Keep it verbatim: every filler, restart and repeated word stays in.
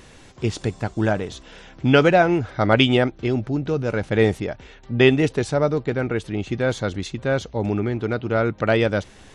espectaculares. No verán, a Mariña é un punto de referencia. Dende este sábado quedan restringidas as visitas ao monumento natural Praia das